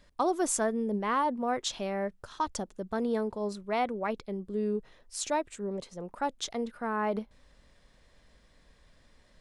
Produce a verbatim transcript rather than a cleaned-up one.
All of a sudden, the Mad March Hare caught up the bunny uncle's red, white, and blue striped rheumatism crutch and cried,